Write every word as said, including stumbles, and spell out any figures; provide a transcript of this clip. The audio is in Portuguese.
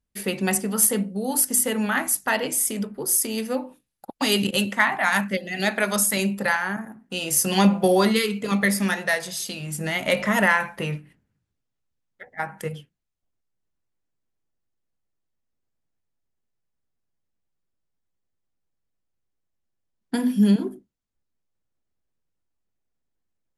Perfeito, mas que você busque ser o mais parecido possível com ele em caráter, né? Não é para você entrar isso numa bolha e ter uma personalidade X, né? É caráter, caráter. Uhum.